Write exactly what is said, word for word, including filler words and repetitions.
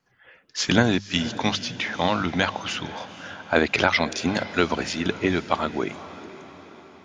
C'est l'un des pays constituant le Mercosur, avec l'Argentine, le Brésil et le Paraguay.